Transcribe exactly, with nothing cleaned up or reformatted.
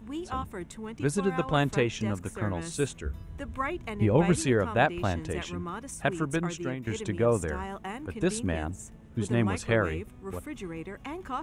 We offer visited the plantation of the Colonel's sister. The, bright and the overseer of that plantation had forbidden strangers to go there, but this man, whose name was Harry, refrigerator and coffee